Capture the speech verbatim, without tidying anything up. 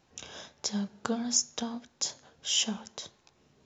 The girl stopped short.